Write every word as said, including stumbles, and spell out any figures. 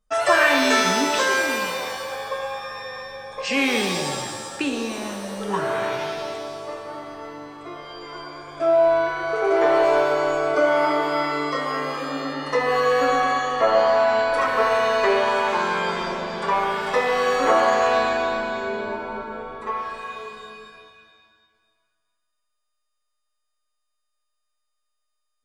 翻一片日边来。